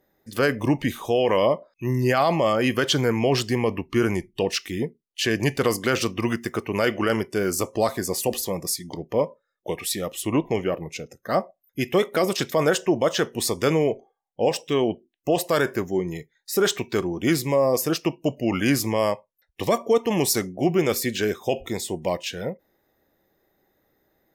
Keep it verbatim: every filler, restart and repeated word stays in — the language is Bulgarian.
две групи хора няма и вече не може да има допирани точки, че едните разглеждат другите като най-големите заплахи за собствената си група, което си е абсолютно вярно, че е така. И той казва, че това нещо обаче е посадено още от по-старите войни, срещу тероризма, срещу популизма. Това, което му се губи на Си Джей Хопкинс обаче,